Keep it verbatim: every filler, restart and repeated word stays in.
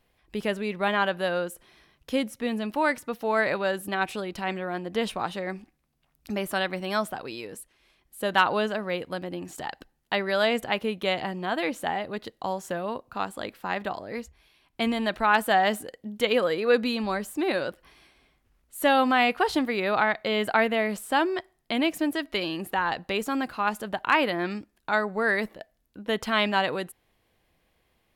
because we'd run out of those kids' spoons and forks before it was naturally time to run the dishwasher based on everything else that we use. So that was a rate limiting step. I realized I could get another set, which also cost like five dollars, and then the process daily would be more smooth. So my question for you are, is, are there some inexpensive things that, based on the cost of the item, are worth the time that it would?